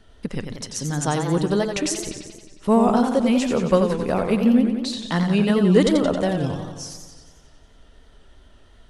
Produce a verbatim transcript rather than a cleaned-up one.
Hypnotism as I would of electricity, for of the nature of both we are ignorant, and we know little of their laws.